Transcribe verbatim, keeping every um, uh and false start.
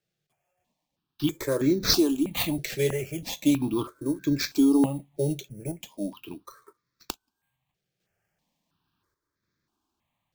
Die Carinthia-Lithiumquelle hilft gegen Durchblutungsstörungen und Bluthochdruck.